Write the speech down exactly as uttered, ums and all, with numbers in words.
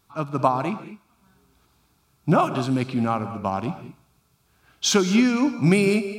of the body? No, it doesn't make you not of the body. So you, me,